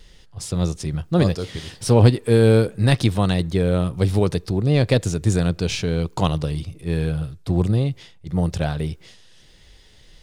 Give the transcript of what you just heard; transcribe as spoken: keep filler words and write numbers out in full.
Azt hiszem ez a címe. Na mindegy. Szóval, hogy ö, neki van egy, ö, vagy volt egy turné, a kétezer-tizenötös ö, kanadai ö, turné, egy montreali